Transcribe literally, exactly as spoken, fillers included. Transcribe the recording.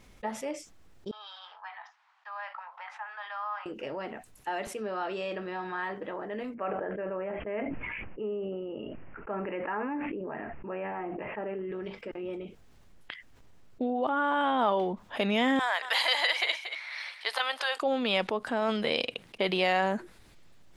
clases y bueno, estuve como pensándolo en que bueno, a ver si me va bien o me va mal, pero bueno, no importa, yo lo voy a hacer y concretamos y bueno, voy a empezar el lunes que viene. ¡Wow! Genial. Yo también tuve como mi época donde quería